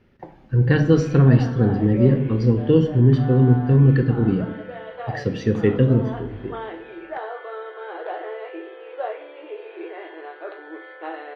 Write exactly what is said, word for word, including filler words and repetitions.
En cas dels treballs transmèdia, els autors només poden optar a una categoria, excepció feta de la fotografia.